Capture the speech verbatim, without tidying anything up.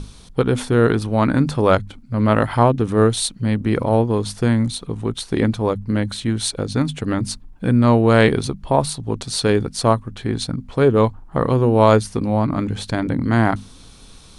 But if there is one intellect, no matter how diverse may be all those things of which the intellect makes use as instruments, in no way is it possible to say that Socrates and Plato are otherwise than one understanding man.